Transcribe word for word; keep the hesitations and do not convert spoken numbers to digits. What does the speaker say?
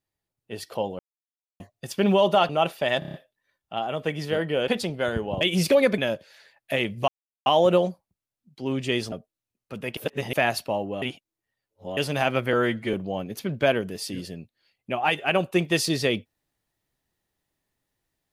is Kohler. It's been well documented. I'm not a fan. Uh, I don't think he's very good. Pitching very well. He's going up in a, a volatile Blue Jays, but they can fit the fastball well. He doesn't have a very good one. It's been better this season. You know, I, I don't think this is a